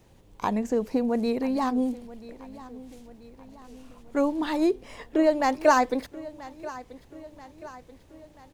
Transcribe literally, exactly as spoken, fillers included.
อ่านหนังสือพิมพ์วันนี้หรือยังรู้ไหมเรื่องนั้นกลายเป็นเรื่องนั้นกลายเป็นเรื่องนั้นกลายเป็นเรื่องนั้น